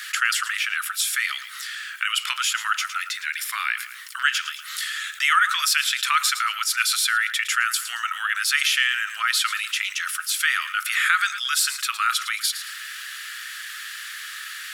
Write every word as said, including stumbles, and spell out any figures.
transformation efforts fail. And it was published in March of nineteen ninety-five, originally. The article essentially talks about what's necessary to transform an organization and why so many change efforts fail. Now, if you haven't listened to last week's